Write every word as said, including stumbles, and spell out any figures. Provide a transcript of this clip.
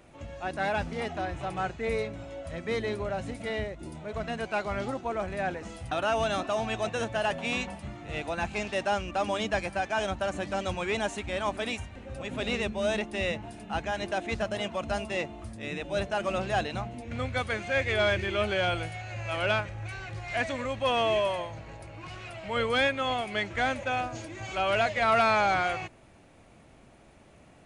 a esta gran fiesta en San Martín, en Billinghurst, así que muy contento de estar con el grupo Los Leales. La verdad, bueno, estamos muy contentos de estar aquí, eh, con la gente tan, tan bonita que está acá, que nos están aceptando muy bien, así que no, feliz, muy feliz de poder este, acá en esta fiesta tan importante, eh, de poder estar con Los Leales, ¿no? Nunca pensé que iba a venir Los Leales, la verdad. Es un grupo muy bueno, me encanta, la verdad que ahora